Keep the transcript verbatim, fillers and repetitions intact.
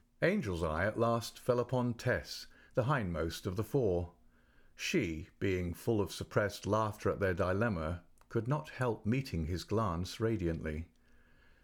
Angel's eye at last fell upon Tess, the hindmost of the four. She, being full of suppressed laughter at their dilemma, could not help meeting his glance radiantly.